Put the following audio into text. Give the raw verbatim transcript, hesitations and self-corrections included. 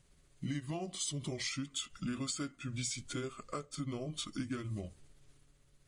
Les ventes sont en chute, les recettes publicitaires attenantes également.